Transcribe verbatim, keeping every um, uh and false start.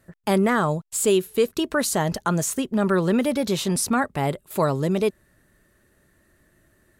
And now, save fifty percent on the Sleep Number limited edition smart bed for a limited